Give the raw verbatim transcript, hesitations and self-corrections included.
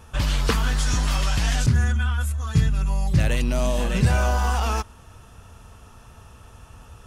That ain't no, that ain't no.